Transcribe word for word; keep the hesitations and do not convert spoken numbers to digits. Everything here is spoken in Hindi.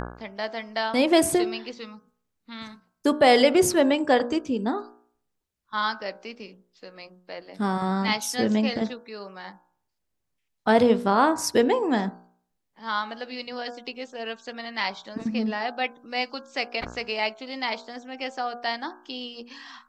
ठंडा ठंडा। नहीं वैसे स्विमिंग की स्विमिंग। हम्म। तू पहले भी स्विमिंग करती थी ना? हाँ करती थी स्विमिंग पहले। हाँ नेशनल्स स्विमिंग खेल कर। चुकी हूँ मैं। अरे वाह, स्विमिंग में। हाँ मतलब यूनिवर्सिटी की तरफ से मैंने नेशनल्स हम्म। खेला है, बट मैं कुछ सेकंड से गई एक्चुअली। नेशनल्स में कैसा होता है ना कि